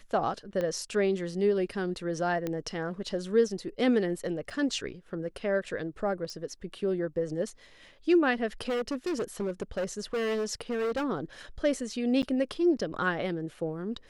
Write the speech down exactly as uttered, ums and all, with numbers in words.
thought that as strangers newly come to reside in a town which has risen to eminence in the country from the character and progress of its peculiar business, you might have cared to visit some of the places where it is carried on, places unique in the kingdom, I am informed,